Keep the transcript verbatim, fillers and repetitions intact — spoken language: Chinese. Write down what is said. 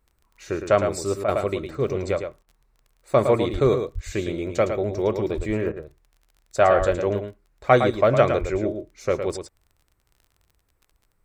是詹姆斯·范弗里特中将。范弗里特是一名战功卓著的军人，在二战中，他以团长的职务率部